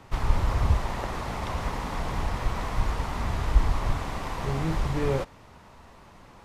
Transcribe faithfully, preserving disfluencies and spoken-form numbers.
себе